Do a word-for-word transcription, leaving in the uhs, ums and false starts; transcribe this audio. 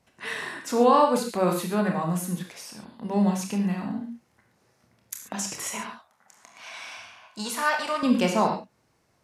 좋아하고 싶어요. 주변에 많았으면 좋겠어요. 너무 맛있겠네요. 맛있게 드세요. 이사일오님께서